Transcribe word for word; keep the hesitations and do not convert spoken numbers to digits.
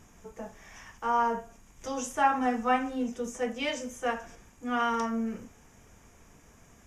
А, то же самое ваниль тут содержится. А,